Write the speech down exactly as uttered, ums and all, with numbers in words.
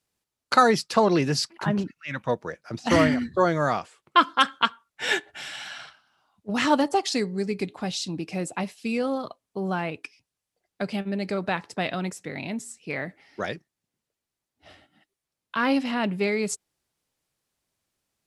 Kari's totally, this is completely I'm... inappropriate. I'm throwing, I'm throwing her off. Wow, that's actually a really good question, because I feel like, okay, I'm going to go back to my own experience here. Right. I have had various